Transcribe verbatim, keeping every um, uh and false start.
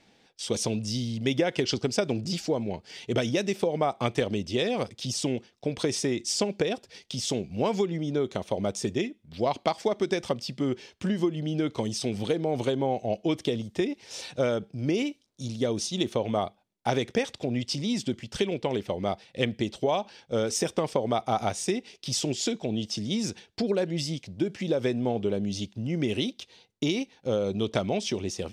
soixante-dix mégas, quelque chose comme ça, donc dix fois moins. Et ben, il y a des formats intermédiaires qui sont compressés sans perte, qui sont moins volumineux qu'un format de C D, voire parfois peut-être un petit peu plus volumineux quand ils sont vraiment, vraiment en haute qualité. Euh, mais il y a aussi les formats avec perte qu'on utilise depuis très longtemps, les formats M P trois, euh, certains formats A A C, qui sont ceux qu'on utilise pour la musique depuis l'avènement de la musique numérique et euh, notamment sur les services